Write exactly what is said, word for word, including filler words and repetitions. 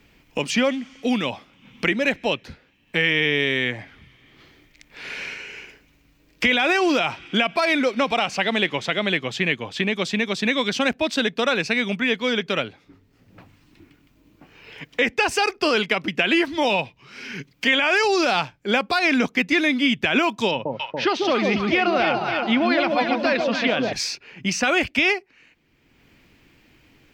Opción uno. Primer spot. Eh, que la deuda la paguen los... No, pará, sacame el eco, sacame el eco, sin eco, sin eco, sin eco, sin eco, que son spots electorales, hay que cumplir el código electoral. ¿Estás harto del capitalismo? Que la deuda la paguen los que tienen guita, loco. Yo soy de izquierda y voy a las facultades sociales. ¿Y sabés qué?